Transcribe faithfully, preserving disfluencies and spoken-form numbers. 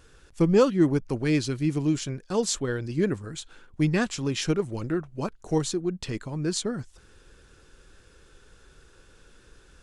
Familiar with the ways of evolution elsewhere in the universe, we naturally should have wondered what course it would take on this Earth.